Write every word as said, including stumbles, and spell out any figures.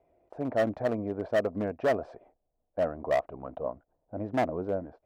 think I'm telling you this out of mere jealousy," Aaron Grafton went on, and his manner was earnest.